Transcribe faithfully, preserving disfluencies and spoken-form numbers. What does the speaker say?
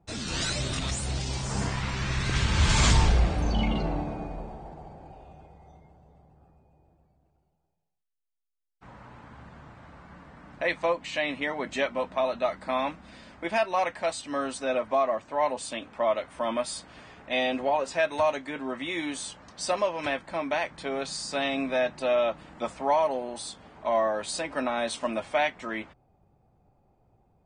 Hey folks, Shane here with jet boat pilot dot com. We've had a lot of customers that have bought our throttle sync product from us, and while it's had a lot of good reviews, some of them have come back to us saying that uh, the throttles are synchronized from the factory